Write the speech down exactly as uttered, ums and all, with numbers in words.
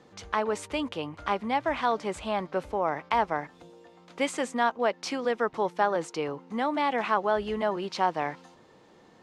I was thinking, I've never held his hand before, ever. This is not what two Liverpool fellas do, no matter how well you know each other.